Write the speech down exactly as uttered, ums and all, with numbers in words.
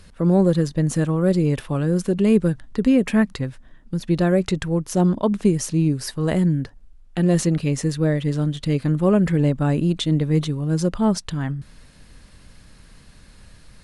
From all that has been said already, it follows that labour, to be attractive, must be directed towards some obviously useful end, unless in cases where it is undertaken voluntarily by each individual as a pastime.